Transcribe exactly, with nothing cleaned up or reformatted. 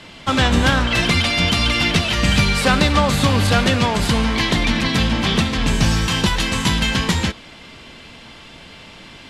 Senin olsun, senin olsun.